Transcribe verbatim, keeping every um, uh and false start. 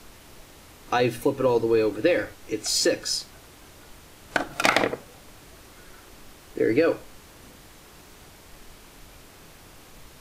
I flip it all the way over there. It's six. There you go.